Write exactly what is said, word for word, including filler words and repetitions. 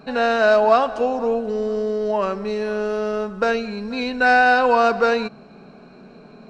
وقر ومن بيننا وبين